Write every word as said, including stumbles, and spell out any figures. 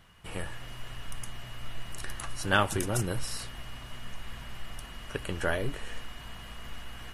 here. So now if we run this, click and drag,